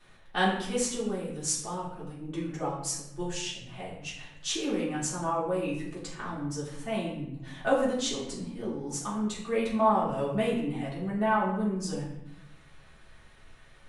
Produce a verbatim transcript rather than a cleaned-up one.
and kissed away the sparkling dewdrops of bush and hedge, cheering us on our way through the towns of Thane, over the Chiltern Hills, on to Great Marlow, Maidenhead, and renowned Windsor.